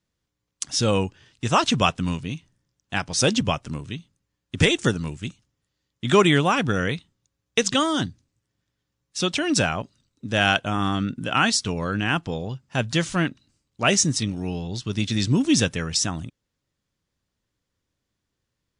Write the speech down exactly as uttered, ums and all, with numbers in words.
So you thought you bought the movie. Apple said you bought the movie. You paid for the movie. You go to your library. It's gone. So it turns out that um, the iStore and Apple have different licensing rules with each of these movies that they were selling.